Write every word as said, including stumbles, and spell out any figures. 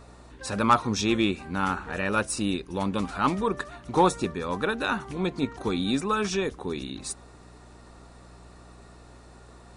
Sada mahom živi na relaciji London-Hamburg, gost je Beograda, umetnik koji izlaže, koji